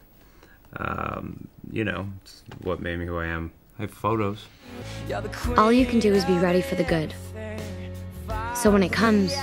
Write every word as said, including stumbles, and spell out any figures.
Um, you know, it's what made me who I am. I have photos. All you can do is be ready for the good. So when it comes,